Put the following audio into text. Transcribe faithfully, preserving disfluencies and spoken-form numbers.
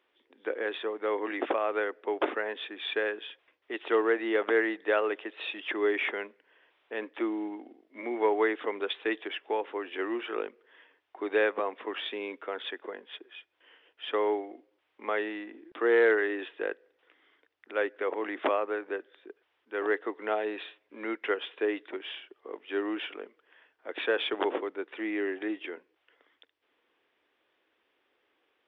as the Holy Father, Pope Francis, says, it's already a very delicate situation, and to move away from the status quo for Jerusalem could have unforeseen consequences. So my prayer is that, like the Holy Father, that the recognized neutral status of Jerusalem, accessible for the three religions,